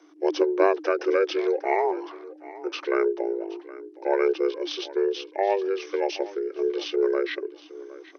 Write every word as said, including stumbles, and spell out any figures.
"What a bad calculator you are!" exclaimed Donald, calling to his assistance all his philosophy and dissimulation.